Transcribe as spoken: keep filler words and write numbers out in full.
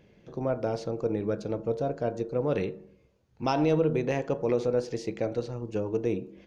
कुमार दासଙ୍କ ନିର୍ବାଚନ ପ୍ରଚାର କାର୍ଯ୍ୟକ୍ରମରେ ମାନ୍ୟବର ବିଧାୟକ ପଲସରା ଶ୍ରୀ ଶ୍ରୀକାନ୍ତ ସାହୁ ଯୋଗ ଦେଇ